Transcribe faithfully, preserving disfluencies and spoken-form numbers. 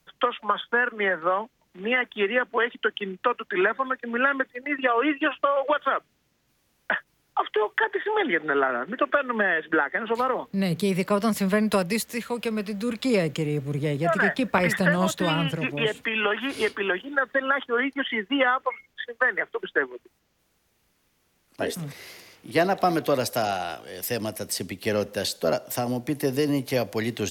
αυτός μας φέρνει εδώ μια κυρία που έχει το κινητό του τηλέφωνο και μιλάει με την ίδια ο ίδιος στο WhatsApp. Αυτό κάτι σημαίνει για την Ελλάδα. Μην το παίρνουμε στην πλάκα, είναι σοβαρό. Ναι, και ειδικά όταν συμβαίνει το αντίστοιχο και με την Τουρκία, κύριε Υπουργέ, γιατί ναι, και εκεί πάει στενός του άνθρωπος. Η επιλογή, η επιλογή είναι να θέλει να έχει ο ίδιος ιδέα από αυτό που συμβαίνει. Αυτό πιστεύω. Μάλιστα. Mm. Για να πάμε τώρα στα θέματα της επικαιρότητας. Τώρα θα μου πείτε, δεν είναι και απολύτως